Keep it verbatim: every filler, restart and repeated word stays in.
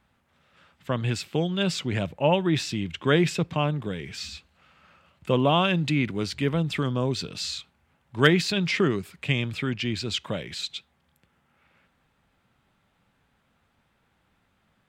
From his fullness we have all received grace upon grace. The law indeed was given through Moses. Grace and truth came through Jesus Christ.